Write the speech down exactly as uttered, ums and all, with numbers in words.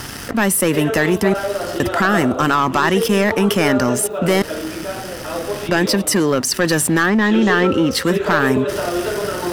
by saving thirty-three percent with Prime on all body care and candles. Then bunch of tulips for just nine ninety-nine each with Prime.